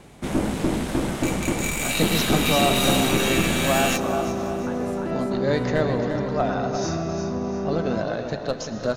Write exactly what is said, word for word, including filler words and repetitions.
I think this comes off the glass. We'll be very careful with the glass. Oh, look at that. I picked up some dust.